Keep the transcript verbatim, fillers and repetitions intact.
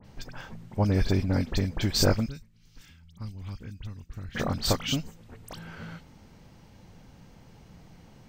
one eighty, nineteen, two seventy, and we'll have internal pressure and suction.